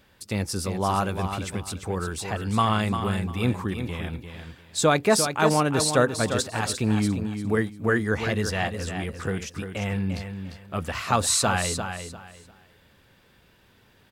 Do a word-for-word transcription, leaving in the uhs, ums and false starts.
stances a lot of impeachment supporters had in mind when the inquiry began. So I guess, so I, guess I wanted to I start wanted to by just asking, asking you where where your head is at as we approach the end of the House side